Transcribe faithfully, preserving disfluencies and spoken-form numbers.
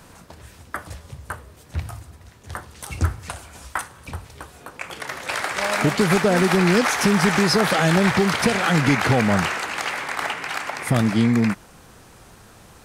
Gute Verteidigung jetzt, sind sie bis auf einen Punkt herangekommen. Van Ginkel.